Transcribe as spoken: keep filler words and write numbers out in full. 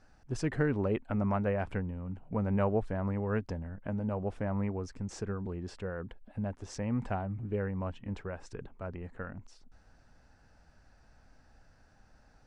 This occurred late on the Monday afternoon when the Noble family were at dinner, and the Noble family was considerably disturbed, and at the same time very much interested by the occurrence.